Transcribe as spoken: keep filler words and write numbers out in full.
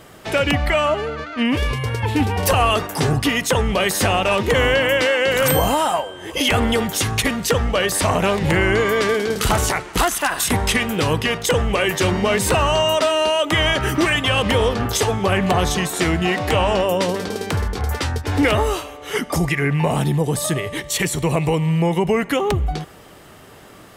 다리까? 음? 닭고기 정말 사랑해. 와우. 양념치킨 정말 사랑해. 바삭바삭 치킨 너겟 정말 정말 사랑해. 왜냐면 정말 맛있으니까. 아, 고기를 많이 먹었으니 채소도 한번 먹어볼까?